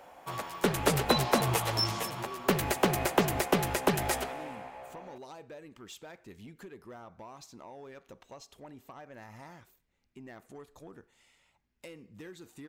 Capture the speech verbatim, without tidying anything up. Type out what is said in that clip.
From a live betting perspective, you could have grabbed Boston all the way up to plus twenty-five and a half in that fourth quarter. And there's a theory